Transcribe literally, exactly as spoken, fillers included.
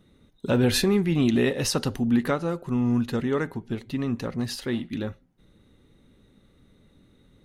La versione in vinile è stata pubblicata con un'ulteriore copertina interna estraibile.